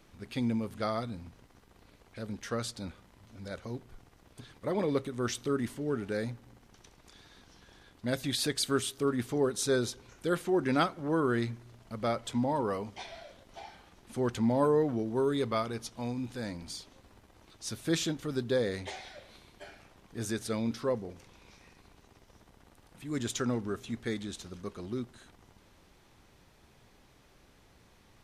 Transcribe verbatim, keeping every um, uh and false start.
the kingdom of God and having trust in, in that hope. But I want to look at verse thirty-four today. Matthew six, verse thirty-four, it says, "Therefore do not worry about tomorrow, for tomorrow will worry about its own things. Sufficient for the day is its own trouble." If you would just turn over a few pages to the book of Luke.